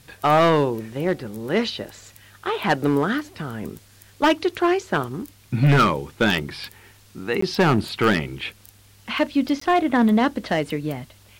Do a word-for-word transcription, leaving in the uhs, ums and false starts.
Oh, they're delicious. I had them last time. Like to try some? No, thanks. They sound strange. Have you decided on an appetizer yet?